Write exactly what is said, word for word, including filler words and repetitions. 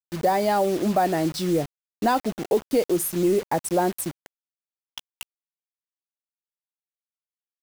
ọdịda anyanwụ mba Naịjirịa n'akụkụ oke osimiri Atlantic.